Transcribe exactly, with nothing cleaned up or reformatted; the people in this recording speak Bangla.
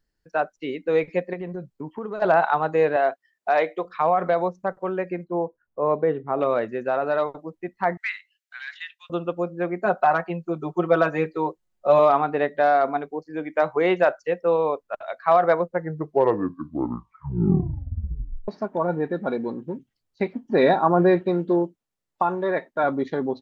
চাচ্ছি। তো এক্ষেত্রে কিন্তু দুপুরবেলা আমাদের আহ, আহ, একটু খাওয়ার ব্যবস্থা করলে কিন্তু ও, বেশ ভালো হয়, যে যারা যারা উপস্থিত থাকবে আহ, শেষ পর্যন্ত প্রতিযোগিতা, তারা কিন্তু দুপুরবেলা যেহেতু আহ, আমাদের একটা মানে প্রতিযোগিতা হয়ে যাচ্ছে, তো আহ, খাওয়ার ব্যবস্থা কিন্তু করা যেতে পারে। ব্যবস্থা করা যেতে পারে বন্ধু। সেক্ষেত্রে আমাদের কিন্তু ফান্ডের একটা বিষয়বস্তু